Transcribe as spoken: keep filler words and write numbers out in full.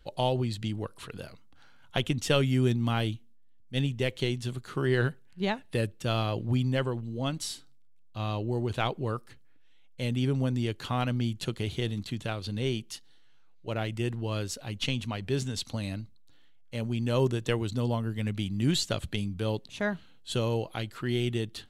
will always be work for them. I can tell you in my many decades of a career yeah. that uh, we never once uh, were without work. And even when the economy took a hit in two thousand eight, what I did was I changed my business plan, and we know that there was no longer going to be new stuff being built. Sure. So I created